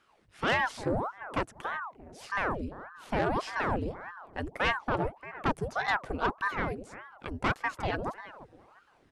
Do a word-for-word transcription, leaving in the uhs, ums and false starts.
Firefly got clean, slowly, very slowly, and Grandmother buttoned the apron up behind, and that was the end.